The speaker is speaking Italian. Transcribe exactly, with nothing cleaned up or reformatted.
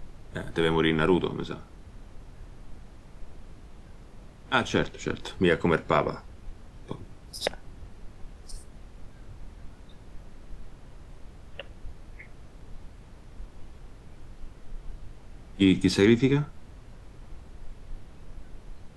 Eh, deve morire Naruto, mi sa. Ah, certo, certo. Mica come il Papa. Chi, chi sacrifica?